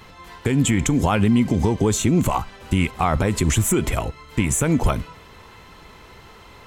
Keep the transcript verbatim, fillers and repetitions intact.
根据《中华人民共和国刑法》第二百九十四条第三款，